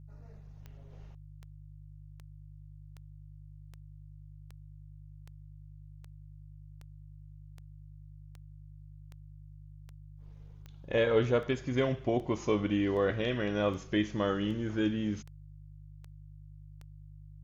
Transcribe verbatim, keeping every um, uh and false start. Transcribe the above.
É, eu já pesquisei um pouco sobre Warhammer, né? Os Space Marines, eles